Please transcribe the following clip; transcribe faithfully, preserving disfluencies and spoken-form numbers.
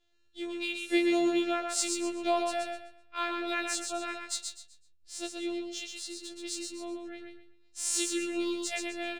You need freedom, relaxing your daughter. I'm glad for that. Said the old gypsy to Missus Mulberry. Sitting room ten.